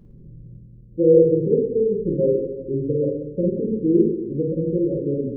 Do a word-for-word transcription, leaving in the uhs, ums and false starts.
So the first thing to note is that sentence is the potential of learning.